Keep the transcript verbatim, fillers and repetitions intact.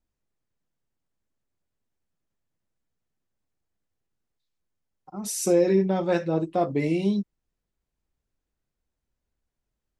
A série, na verdade, está bem.